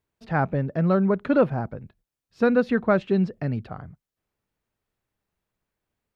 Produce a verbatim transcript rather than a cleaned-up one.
happened and learn what could have happened. Send us your questions anytime.